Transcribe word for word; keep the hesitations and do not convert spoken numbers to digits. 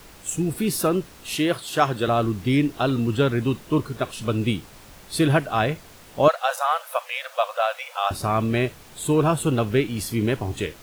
सूफी संत शेख शाह जलालुद्दीन अल मुजर्रिदुत तुर्क नक्शबंदी सिलहट आए और अजान फ़कीर बगदादी आसाम में सोलह सौ नब्बे ईस्वी में पहुँचे।